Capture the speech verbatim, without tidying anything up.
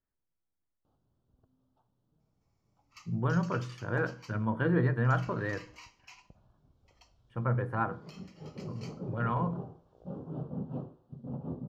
Bueno, pues a ver, las mujeres deberían tener más poder. Eso para empezar. Bueno,